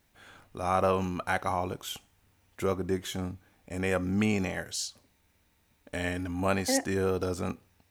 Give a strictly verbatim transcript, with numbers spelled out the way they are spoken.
A lot of them alcoholics, drug addiction, and they are millionaires. And the money still doesn't